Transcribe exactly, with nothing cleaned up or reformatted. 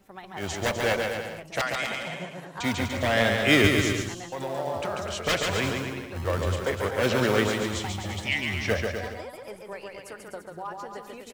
For my is what that Chinese strategic plan is for the long term, especially in regards to this paper as it relates to Xi Jinping. This is great. It's sort of the watch of the future.